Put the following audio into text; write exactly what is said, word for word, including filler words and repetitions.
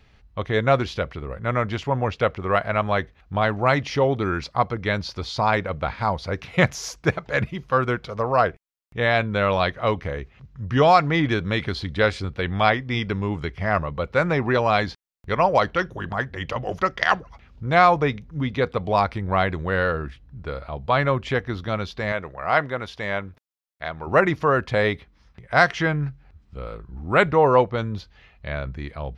Okay, another step to the right. No, no, just one more step to the right. And I'm like, my right shoulder is up against the side of the house. I can't step any further to the right. And they're like, okay, beyond me to make a suggestion that they might need to move the camera. But then they realize, you know, I think we might need to move the camera. Now they we get the blocking right and where the albino chick is going to stand and where I'm going to stand. And we're ready for a take. Action. The red door opens and the albino